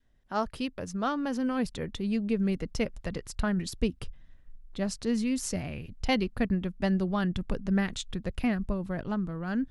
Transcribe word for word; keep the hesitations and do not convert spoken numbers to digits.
I'll keep as mum as an oyster till you give me the tip that it's time to speak. Just as you say, Teddy couldn't have been the one to put the match to the camp over at Lumber Run.